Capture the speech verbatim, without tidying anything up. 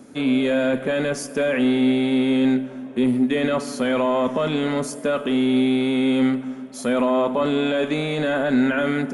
إياك نستعين اهدنا الصراط المستقيم صراط الذين أنعمت